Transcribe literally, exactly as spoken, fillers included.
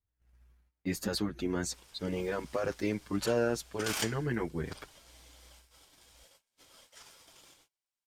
Estas últimas son en gran parte impulsadas por el fenómeno web.